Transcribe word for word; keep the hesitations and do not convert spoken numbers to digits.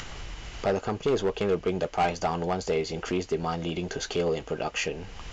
but the company is working to bring the price down once there is increased demand leading to scale in production.